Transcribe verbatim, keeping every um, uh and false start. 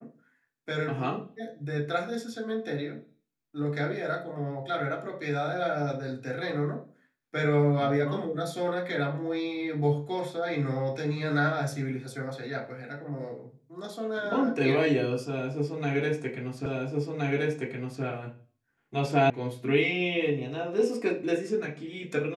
Pero el punto Ajá. es que detrás de ese cementerio, lo que había era como, claro, era propiedad de la- del terreno, ¿no? Pero había Ajá. como una zona que era muy boscosa y no tenía nada de civilización hacia allá, pues era como una zona Monte, libre. vaya, o sea, esa zona agreste que no sea, esa zona agreste que no sea, no sea construir ni nada de esos que les dicen aquí terrenos